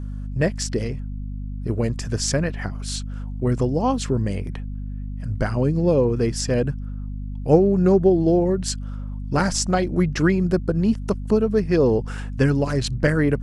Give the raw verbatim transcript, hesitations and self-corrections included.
Next day, they went to the Senate House, where the laws were made, and bowing low, they said, "O noble lords, last night we dreamed that beneath the foot of a hill there lies buried a